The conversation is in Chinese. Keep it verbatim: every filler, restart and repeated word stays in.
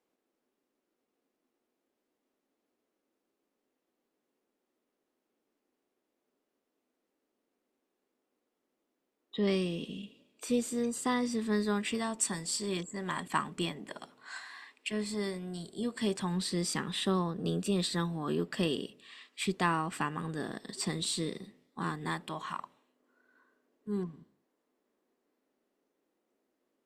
对，其实三十分钟去到城市也是蛮方便的，就是你又可以同时享受宁静的生活，又可以去到繁忙的城市，哇，那多好。嗯。